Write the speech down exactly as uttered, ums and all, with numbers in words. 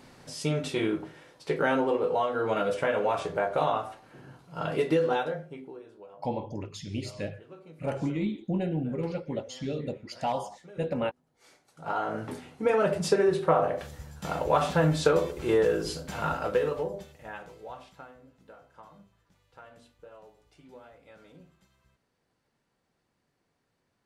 seemed to stick around a little bit longer when I was trying to wash it back off. Uh, it did lather equally as well. Com a col·leccionista, recollí una nombrosa col·lecció de postals de temàtica. Um, you may want to consider this product. Uh, WashTime soap is uh, available at washtime dot com, time spelled T Y M E.